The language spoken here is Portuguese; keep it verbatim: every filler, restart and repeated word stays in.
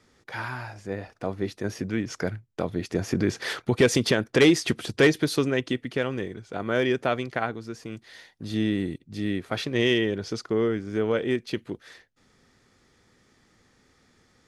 Cara, é, talvez tenha sido isso, cara. Talvez tenha sido isso. Porque, assim, tinha três, tipo, tinha três pessoas na equipe que eram negras. A maioria tava em cargos, assim, de, de faxineiro, essas coisas. Eu, e, tipo,